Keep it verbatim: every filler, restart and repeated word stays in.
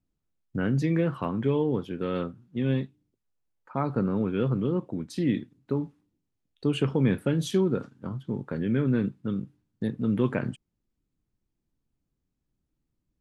南京跟杭州，我觉得，因为它可能，我觉得很多的古迹都都是后面翻修的，然后就感觉没有那那么那那么多感觉。